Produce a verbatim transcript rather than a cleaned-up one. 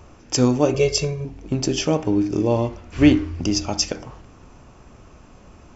To avoid getting into trouble with the law, read this article.